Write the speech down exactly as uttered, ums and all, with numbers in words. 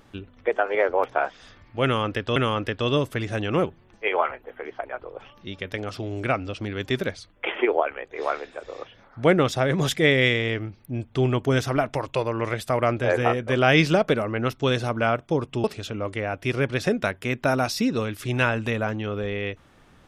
¿Qué tal, Miguel? ¿Cómo estás? Bueno, ante todo, bueno, ante todo, feliz año nuevo. Igualmente, feliz año a todos. Y que tengas un gran dos mil veintitrés. Igualmente, igualmente a todos. Bueno, sabemos que tú no puedes hablar por todos los restaurantes de, de la isla, pero al menos puedes hablar por tu negocio, en lo que a ti representa. ¿Qué tal ha sido el final del año de